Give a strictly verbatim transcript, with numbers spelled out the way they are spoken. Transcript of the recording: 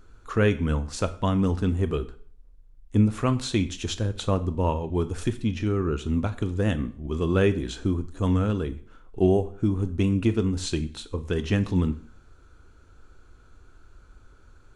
Craigmill sat by Milton Hibberd. In the front seats just outside the bar were the fifty jurors, and back of them were the ladies who had come early, or who had been given the seats of their gentlemen.